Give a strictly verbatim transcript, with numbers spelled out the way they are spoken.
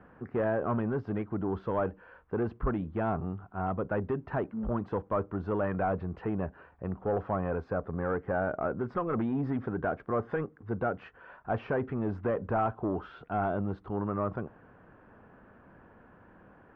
Yeah, I mean, this is an Ecuador side that is pretty young, uh, but they did take mm. points off both Brazil and Argentina in qualifying out of South America. Uh, it's not going to be easy for the Dutch, but I think the Dutch are shaping as that dark horse uh, in this tournament. I think